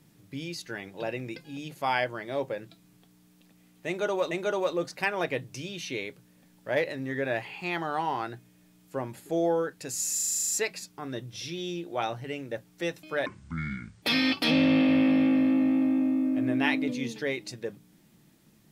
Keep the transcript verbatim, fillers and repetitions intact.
B string, letting the E five ring open. Then go to what, then go to what looks kind of like a D shape, right? And you're going to hammer on from four to six on the G while hitting the fifth fret. And then that gets you straight to the